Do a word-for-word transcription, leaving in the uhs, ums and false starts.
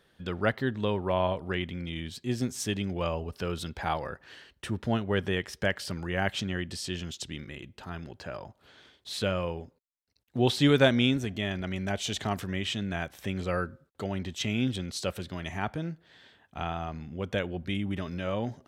The record low Raw rating news isn't sitting well with those in power, to a point where they expect some reactionary decisions to be made. Time will tell. So we'll see what that means. Again, I mean, that's just confirmation that things are going to change and stuff is going to happen. Um, what that will be, we don't know.